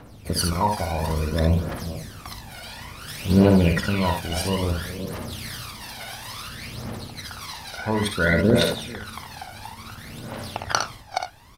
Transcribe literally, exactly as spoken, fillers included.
get some alcohol or anything. And then I'm going to clean off these little hose grabbers.